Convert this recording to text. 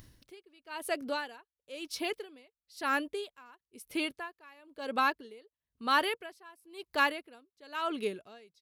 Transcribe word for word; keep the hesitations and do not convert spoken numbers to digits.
आर्थिक विकासक द्वारा एहि क्षेत्रमे शान्ति आ स्थिरता कायम करबाक लेल मारे प्रशासनिक कार्यक्रम चलाओल गेल अछि।